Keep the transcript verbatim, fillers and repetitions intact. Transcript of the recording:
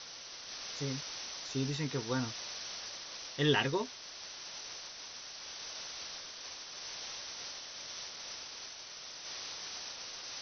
Sí, sí, dicen que es bueno. ¿Es largo?